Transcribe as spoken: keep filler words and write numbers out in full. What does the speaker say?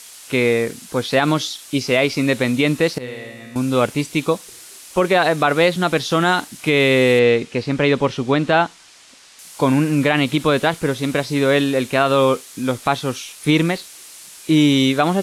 que pues seamos y seáis independientes en el mundo artístico, porque Barbé es una persona que, que siempre ha ido por su cuenta, con un gran equipo detrás, pero siempre ha sido él el que ha dado los pasos firmes. Y vamos a